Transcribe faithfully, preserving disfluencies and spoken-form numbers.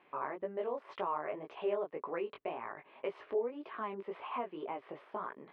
The middle star in the tail of the Great Bear is forty times as heavy as the Sun.